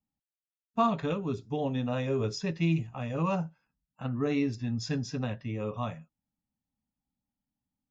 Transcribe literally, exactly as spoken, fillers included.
Parker was born in Iowa City, Iowa, and raised in Cincinnati, Ohio.